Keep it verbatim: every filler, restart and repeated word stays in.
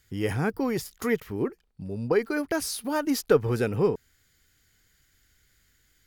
यहाँको street food मुम्बईको एउटा स्वादिष्ट भोजन हो।